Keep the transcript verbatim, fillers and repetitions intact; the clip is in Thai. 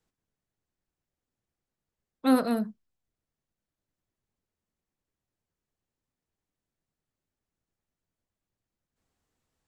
เออเออ